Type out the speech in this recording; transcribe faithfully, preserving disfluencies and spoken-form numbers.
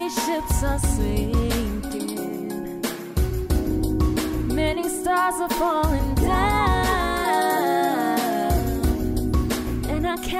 Ships are sinking, many stars are falling down, and I can't